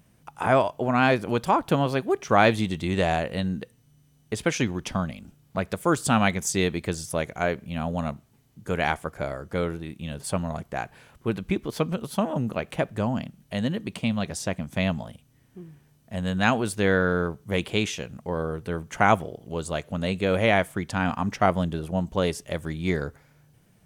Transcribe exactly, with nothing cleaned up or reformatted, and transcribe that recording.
I when I would talk to him, I was like, what drives you to do that? And especially returning. Like the first time I can see it because it's like I, you know, I want to go to Africa or go to the, you know, somewhere like that. But the people, some some of them like kept going, and then it became like a second family. Mm. And then that was their vacation or their travel was like when they go, hey, I have free time. I'm traveling to this one place every year.